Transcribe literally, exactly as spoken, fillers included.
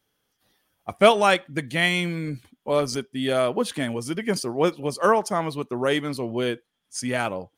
I felt like the game was it the uh, which game was it against the was, was Earl Thomas with the Ravens or with Seattle?